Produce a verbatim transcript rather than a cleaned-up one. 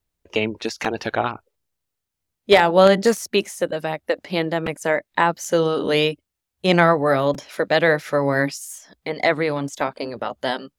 the game just kind of took off. Yeah, well, it just speaks to the fact that pandemics are absolutely in our world, for better or for worse, and everyone's talking about them.